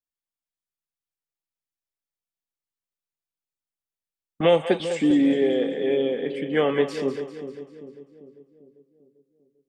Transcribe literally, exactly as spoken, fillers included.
Moi, en fait, je suis euh, étudiant en médecine.